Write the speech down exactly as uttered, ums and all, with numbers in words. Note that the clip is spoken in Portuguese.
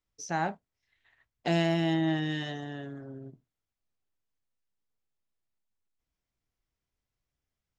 sabe? É...